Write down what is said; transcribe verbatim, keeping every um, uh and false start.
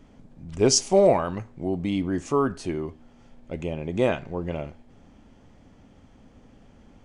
This form will be referred to again and again. We're going to